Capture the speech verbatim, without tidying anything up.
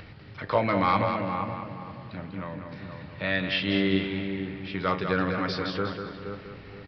I called my mom, you know, and she she was out to dinner with my sister.